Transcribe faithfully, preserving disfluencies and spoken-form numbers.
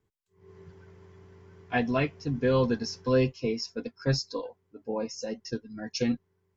"I'd like to build a display case for the crystal," the boy said to the merchant.